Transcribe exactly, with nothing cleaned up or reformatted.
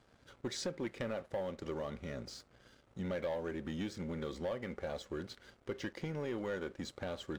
which simply cannot fall into the wrong hands. You might already be using Windows login passwords, but you're keenly aware that these passwords